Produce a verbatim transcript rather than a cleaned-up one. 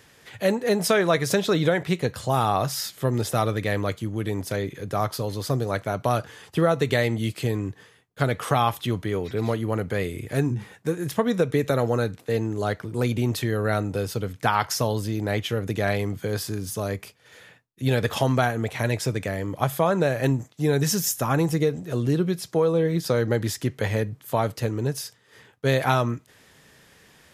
And and so, like, essentially you don't pick a class from the start of the game like you would in, say, a Dark Souls or something like that, but throughout the game you can kind of craft your build and what you want to be. And the, it's probably the bit that I want to then, like, lead into around the sort of Dark Souls-y nature of the game versus, like, you know, the combat and mechanics of the game. I find that, and, you know, this is starting to get a little bit spoilery, so maybe skip ahead five, ten minutes. But um,